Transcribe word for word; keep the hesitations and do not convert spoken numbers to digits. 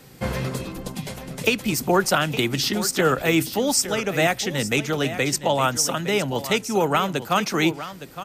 A P Sports, I'm David Schuster. A full slate of action in Major League Baseball on Sunday, and we'll take you around the country.